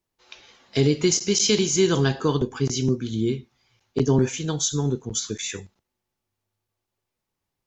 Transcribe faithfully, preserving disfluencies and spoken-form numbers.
Elle était spécialisée dans l'accord de prêts immobiliers et dans le financement de construction.